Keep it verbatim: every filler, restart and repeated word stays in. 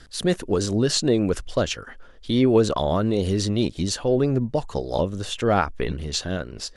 Smith was listening with pleasure. He was on his knees, holding the buckle of the strap in his hands.